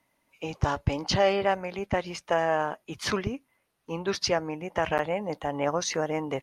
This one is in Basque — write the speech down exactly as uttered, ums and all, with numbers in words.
Eta pentsaera militaristara itzuli, industria militarraren eta negozioaren defentsan.